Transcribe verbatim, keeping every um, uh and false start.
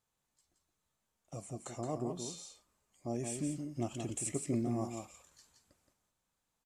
Avocados reifen nach dem Pflücken nach.